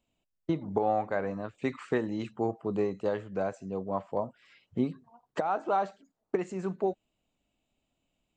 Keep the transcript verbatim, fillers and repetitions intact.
Que bom, Karina. Fico feliz por poder te ajudar assim, de alguma forma. E caso acho que precise um pouco